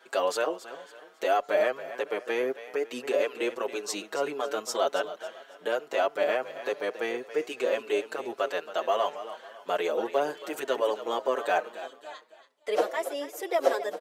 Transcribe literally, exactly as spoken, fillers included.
Kalsel, T A P M, T P P, P tiga M D Provinsi Kalimantan Selatan, dan T A P M, T P P, P tiga M D Kabupaten Tabalong. Maria Ulpa, T V Tabalong melaporkan. Terima kasih sudah menonton.